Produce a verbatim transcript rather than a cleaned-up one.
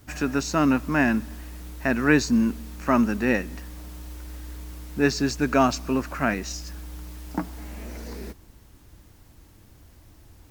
after the Son of Man had risen from the dead. This is the gospel of Christ.